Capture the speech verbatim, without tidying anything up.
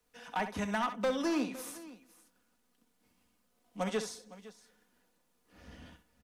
I cannot believe. Let me just, let me just